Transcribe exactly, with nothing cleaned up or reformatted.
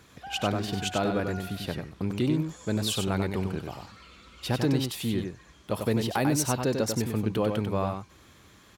stand ich im Stall bei den Viechern und ging, wenn es schon lange dunkel war. Ich hatte nicht viel, doch wenn ich eines hatte, das mir von Bedeutung war,